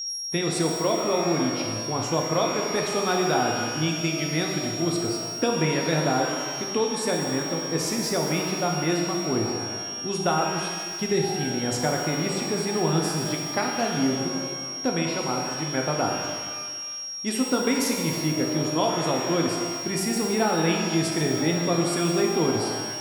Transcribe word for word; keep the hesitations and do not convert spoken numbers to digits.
tem o seu próprio algoritmo, com a sua própria personalidade e entendimento de buscas, também é verdade que todos se alimentam essencialmente da mesma coisa: os dados que definem as características e nuances de cada livro, também chamados de metadados. Isso também significa que os novos autores precisam ir além de escrever para os seus leitores,